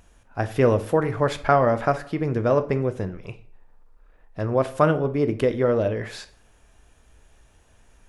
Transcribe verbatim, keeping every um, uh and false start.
I feel a forty horsepower of housekeeping developing within me. And what fun it will be to get your letters.